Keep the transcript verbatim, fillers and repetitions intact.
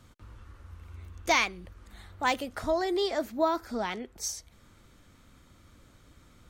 Then, like a colony of worker ants,